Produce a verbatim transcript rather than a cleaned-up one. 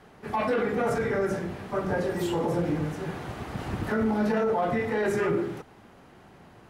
आपल्या मित्रासाठी करायचं पण त्याच्या स्वतःसाठी करायचं. कारण माझ्या वाटेत काय असेल